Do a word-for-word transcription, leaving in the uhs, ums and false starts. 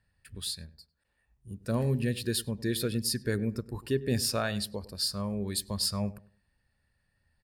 por cento. Então, diante desse contexto, a gente se pergunta por que pensar em exportação ou expansão